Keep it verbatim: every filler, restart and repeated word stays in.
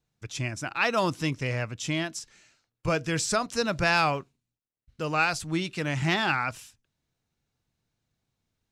a chance. Now, I don't think they have a chance, but there's something about the last week and a half